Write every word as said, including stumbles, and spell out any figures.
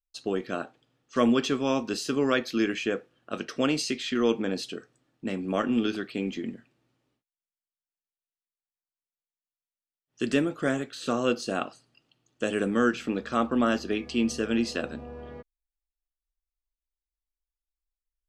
boycott, from which evolved the civil rights leadership of a twenty-six-year-old minister named Martin Luther King Junior The Democratic Solid South that had emerged from the Compromise of eighteen seventy-seven